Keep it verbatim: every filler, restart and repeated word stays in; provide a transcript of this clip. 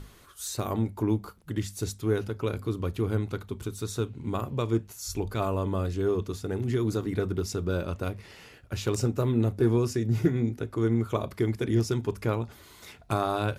sám kluk, když cestuje takhle jako s baťohem, tak to přece se má bavit s lokálama, že jo, to se nemůže uzavírat do sebe a tak. A šel jsem tam na pivo s jedním takovým chlápkem, kterýho jsem potkal a